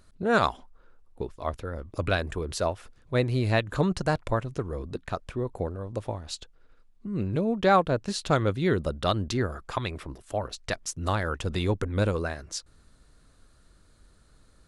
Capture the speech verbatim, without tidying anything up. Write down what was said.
"Now," quoth Arthur a Bland to himself, when he had come to that part of the road that cut through a corner of the forest, "no doubt at this time of year the dun deer are coming from the forest depths nigher to the open meadow lands."